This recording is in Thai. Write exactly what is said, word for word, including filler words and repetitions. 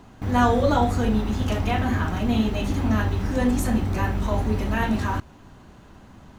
แล้วเราเคยมีวิธีการแก้ปัญหาไหมในในที่ทำงานมีเพื่อนที่สนิทกันพอคุยกันได้ไหมคะ